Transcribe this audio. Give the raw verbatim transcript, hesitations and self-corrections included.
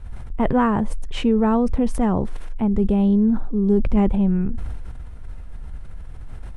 At last she roused herself and again looked at him.